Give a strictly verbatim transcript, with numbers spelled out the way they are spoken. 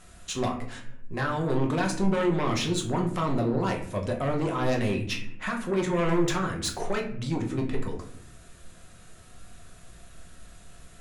Slug. Now, in Glastonbury Marshes, one found the life of the early Iron Age, halfway to our own times, quite beautifully pickled.